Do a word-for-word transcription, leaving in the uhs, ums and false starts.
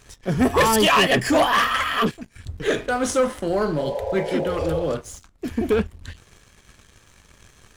That was so formal, like you don't know us.